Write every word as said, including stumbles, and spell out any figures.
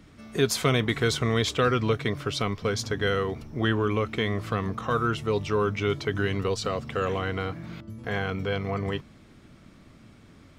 It's funny because when we started looking for some place to go, we were looking from Cartersville, Georgia to Greenville, South Carolina. And then when we